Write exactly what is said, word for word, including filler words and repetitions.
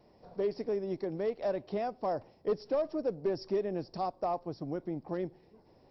basically, that you can make at a campfire. It starts with a biscuit and is topped off with some whipping cream.